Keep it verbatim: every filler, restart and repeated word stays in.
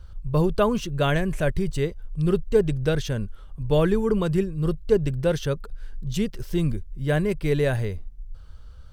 बहुतांश गाण्यांसाठीचे नृत्य दिग्दर्शन बॉलिवूडमधील नृत्य दिग्दर्शक जीत सिंग याने केले आहे.